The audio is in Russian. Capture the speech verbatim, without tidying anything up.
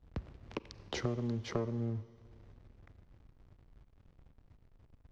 Черный, черный.